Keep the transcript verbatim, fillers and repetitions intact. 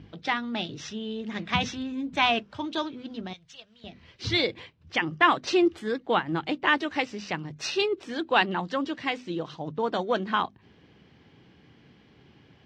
张美馨，很开心在空中与你们见面。是。讲到亲子馆呢，哎，大家就开始想了，亲子馆脑中就开始有好多的问号。